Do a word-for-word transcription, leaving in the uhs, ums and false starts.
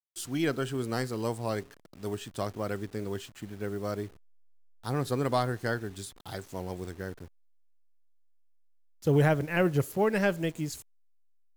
sweet. I thought she was nice. I love how, like, the way she talked about everything, the way she treated everybody. I don't know, something about her character. Just I fell in love with her character. So we have an average of four and a half Nickies,